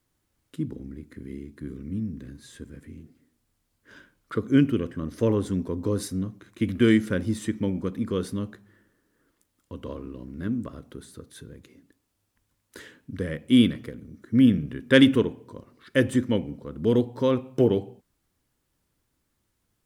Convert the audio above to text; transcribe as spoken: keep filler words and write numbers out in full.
Kibomlik végül minden szövevény. Csak öntudatlan falazunk a gaznak, kik dőjfel hisszük magunkat igaznak, a dallam nem változtat szövegén. De énekelünk, mind teli torokkal, s edzük magunkat borokkal, porok.